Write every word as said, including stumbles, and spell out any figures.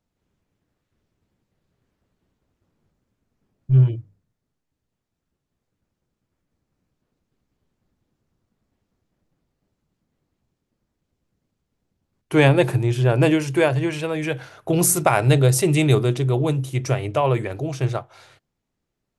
嗯对啊，那肯定是这样，那就是对啊，它就是相当于是公司把那个现金流的这个问题转移到了员工身上。